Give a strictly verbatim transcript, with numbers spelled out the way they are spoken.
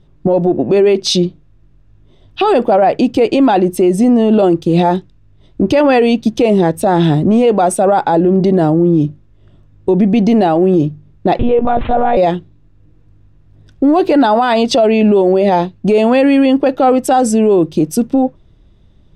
ma ọ bụ okpukperechi. Ha nwekwara ike ịmalite ezinụlọ nke ha, nke nwere ikike nhatanha n'ihe gbasara alụmdi na nwunye, obibi di na nwunye, na ihe gbasara ya. Nwoke na nwaanyị chọrọ ịlụ onwe ha ga-enwerịrị nkwekọrịta zuru oke tupu